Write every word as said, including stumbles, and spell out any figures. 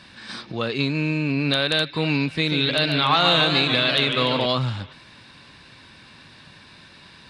وإن لكم في الأنعام لعبرة